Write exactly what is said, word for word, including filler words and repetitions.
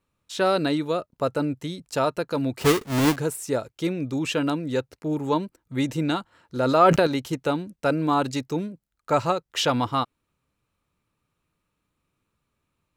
ಶ ನೈವ ಪತನ್ತಿ ಚಾತಕಮುಖೇ ಮೇಘಸ್ಯ ಕಿಂ ದೂಷಣಂ ಯತ್ಪೂರ್ವಂ ವಿಧಿನಾ ಲಲಾಟಲಿಖಿತಂ ತನ್ಮಾರ್ಜಿತುಂ ಕಃ ಕ್ಷಮಃ।